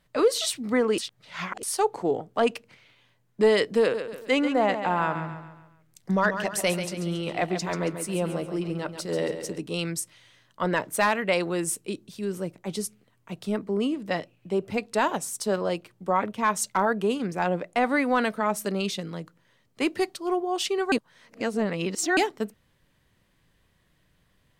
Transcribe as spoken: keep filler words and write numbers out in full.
it was just really so cool. Like the the thing that um, Mark kept saying to me every time I'd see him, like leading up to, to the games on that Saturday, was he was like, I just, I can't believe that they picked us to like broadcast our games out of everyone across the nation. Like they picked Little Walsh University. Yeah, that's